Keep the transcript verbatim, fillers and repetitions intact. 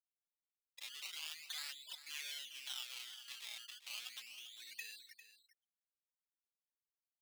By the same time, appears in Arrows began to follow among these leaders.